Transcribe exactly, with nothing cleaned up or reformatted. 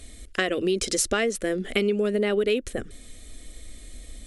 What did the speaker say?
I don't mean to despise them any more than I would ape them.